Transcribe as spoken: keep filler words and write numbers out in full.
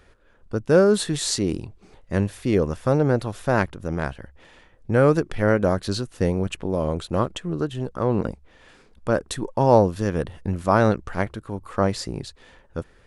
But those who see and feel the fundamental fact of the matter know that paradox is a thing which belongs not to religion only, but to all vivid and violent practical crises of